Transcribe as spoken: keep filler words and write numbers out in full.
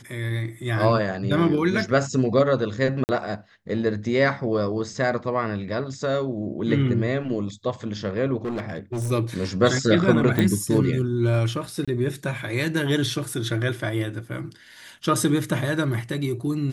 آه، اه، يعني زي ما يعني بقول مش لك. بس مجرد الخدمة، لا، الارتياح و- والسعر طبعا، الجلسة و- امم والاهتمام والستاف اللي شغال وكل حاجة. بالظبط. مش عشان بس كده انا خبرة بحس الدكتور انه يعني. الشخص اللي بيفتح عياده غير الشخص اللي شغال في عياده، فاهم؟ الشخص اللي بيفتح عياده محتاج يكون